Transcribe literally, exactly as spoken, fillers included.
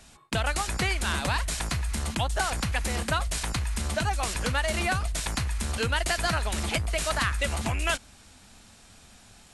ドラゴンテーマーは音を聞かせるとドラゴン生まれるよ。生まれたドラゴンへってこだ。でもそんな